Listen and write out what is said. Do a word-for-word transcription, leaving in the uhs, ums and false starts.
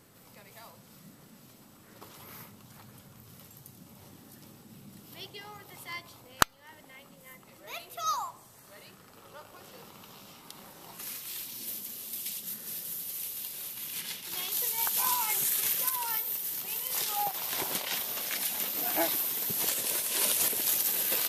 It's gotta go. Make it over the saturday and you have a ninety-nine. Okay, ready? Mitchell! Ready? I'm not pushing. Nathan, it's on! It's on! We need to go!